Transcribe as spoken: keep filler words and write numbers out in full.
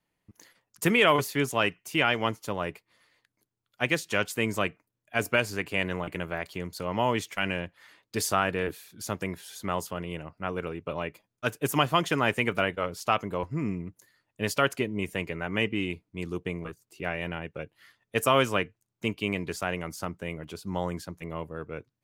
To me, it always feels like T I wants to, like, I guess, judge things like as best as it can in like in a vacuum. So I'm always trying to decide if something smells funny, you know, not literally, but like it's, it's my function that I think of that I go stop and go, hmm. And it starts getting me thinking. That may be me looping with T I N I, but it's always like thinking and deciding on something or just mulling something over. But